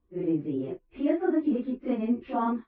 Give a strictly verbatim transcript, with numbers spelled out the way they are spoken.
Breziye. Piyasadaki likiditenin şu an